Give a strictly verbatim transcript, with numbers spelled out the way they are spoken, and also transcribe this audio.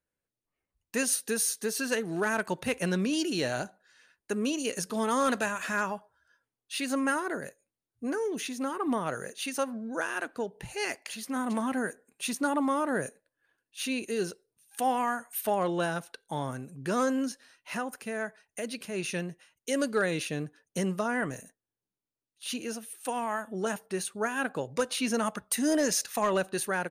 This this this is a radical pick, and the media, the media is going on about how she's a moderate. No, she's not a moderate. She's a radical pick. She's not a moderate. She's not a moderate. She is far, far left on guns, healthcare, education, immigration, environment. She is a far leftist radical, but she's an opportunist far leftist radical.